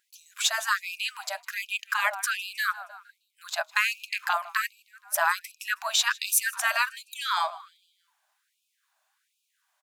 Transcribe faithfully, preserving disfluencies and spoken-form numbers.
खुबश्या जाग्यांनी म्हजें क्रेडिट कार्ड चलिना. म्हज्या बँक अकावंटांत जाय तितले पयशे आसात जाल्यार नकळो हांव.